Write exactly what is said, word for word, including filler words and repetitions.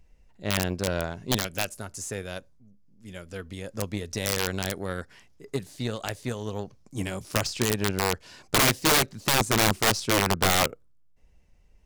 And, uh, you know, that's not to say that, you know, there be a, there'll be a day or a night where it feel I feel a little, you know, frustrated or, but I feel like the things that I'm frustrated about